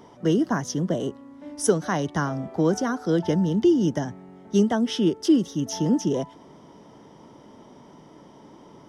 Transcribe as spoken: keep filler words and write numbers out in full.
违法行为，损害党、国家和人民利益的，应当视具体情节